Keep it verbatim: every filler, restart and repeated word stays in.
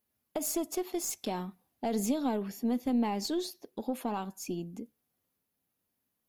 Ass-a d tafaska, rziɣ ɣer weltma tameɛzuzt, ɣufreɣ-tt-id.